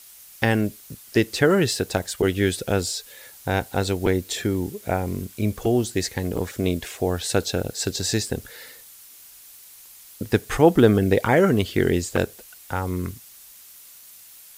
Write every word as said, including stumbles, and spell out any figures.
and the terrorist attacks were used as uh, as a way to um, impose this kind of need for such a such a system. The problem and the irony here is that um,